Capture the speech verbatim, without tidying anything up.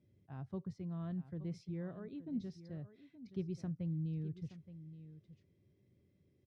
uh, focusing on uh, for focusing this year, or even just to, to give you something new to. Something new to